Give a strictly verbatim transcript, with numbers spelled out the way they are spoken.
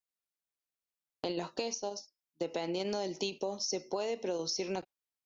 En los quesos, dependiendo del tipo, se puede producir una